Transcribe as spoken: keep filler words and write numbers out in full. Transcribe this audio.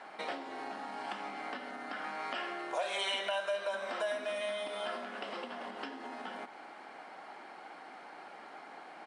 भयेनदनन्दने